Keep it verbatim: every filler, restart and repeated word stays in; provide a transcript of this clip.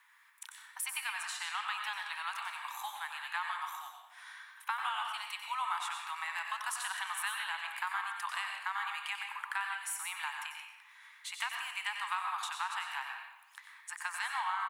עשיתי גם איזה שאלון באינטרנט לגלות אם אני בחור, ואני לגמרי בחור. אף פעם לא הלכתי לטיפול או משהו דומה, והפודקאסט שלכם עוזר לי להבין כמה אני טועה וכמה אני מגיע מקולקל לניסויים לעתיד. שיתפתי ידידה טובה במחשבה שהייתה לי. זה כזה נורא